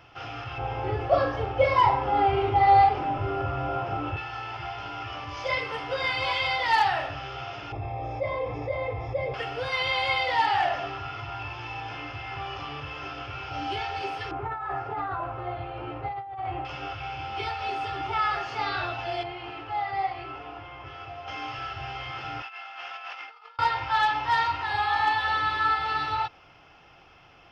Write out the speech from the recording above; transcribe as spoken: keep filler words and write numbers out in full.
It's what you get, baby. Shake the glitter. Shake, shake, shake the glitter. Give me some cash out, baby. Give me some cash out, baby.